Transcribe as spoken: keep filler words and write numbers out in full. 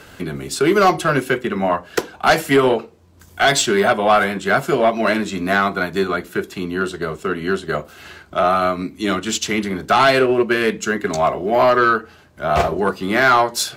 to me. So even though I'm turning fifty tomorrow, I feel, actually I have a lot of energy. I feel a lot more energy now than I did like fifteen years ago, thirty years ago. Um, you know, just changing the diet a little bit, drinking a lot of water, uh, working out.